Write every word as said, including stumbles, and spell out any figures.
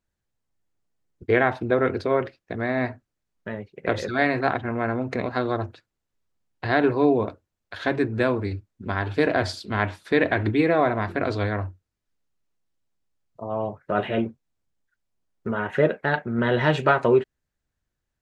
بيلعب في الدوري الإيطالي، تمام. ماشي. طب آه، ثواني، لا عشان أنا ممكن أقول حاجة غلط. هل هو خد الدوري مع الفرقة مع الفرقة كبيرة ولا مع فرقة صغيرة؟ اه سؤال حلو. مع فرقة ملهاش باع طويل.